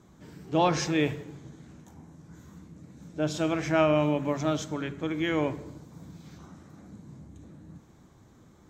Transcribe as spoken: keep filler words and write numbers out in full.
došli da savršavamo božansku liturgiju